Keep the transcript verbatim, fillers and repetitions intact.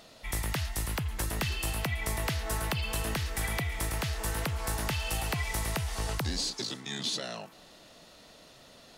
This is a new sound.